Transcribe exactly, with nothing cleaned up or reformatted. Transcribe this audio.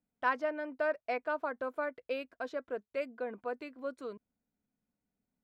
ताज्या नंतर एका फाटोफाट एक अशे प्रत्येक गणपतीक वचून